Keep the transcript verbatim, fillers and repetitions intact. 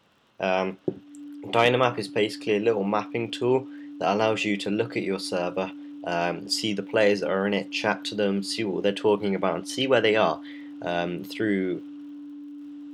Um, Dynamap is basically a little mapping tool that allows you to look at your server, um, see the players that are in it, chat to them, see what they're talking about, and see where they are um, through